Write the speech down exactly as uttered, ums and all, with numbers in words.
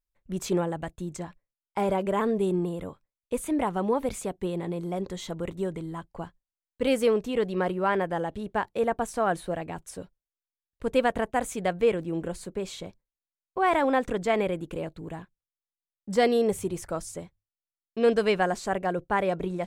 vicino alla battigia. Era grande e nero e sembrava muoversi appena nel lento sciabordio dell'acqua. Prese un tiro di marijuana dalla pipa e la passò al suo ragazzo. Poteva trattarsi davvero di un grosso pesce? O era un altro genere di creatura? Janine si riscosse. Non doveva lasciar galoppare a briglia